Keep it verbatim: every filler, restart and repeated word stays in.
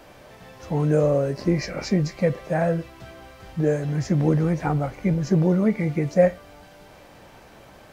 On a été chercher du capital de M. Baudouin est embarqué. M. Baudouin, quand il était